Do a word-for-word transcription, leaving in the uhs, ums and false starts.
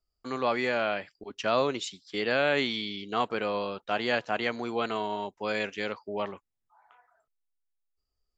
No lo había escuchado ni siquiera y no, pero estaría, estaría muy bueno poder llegar a jugarlo.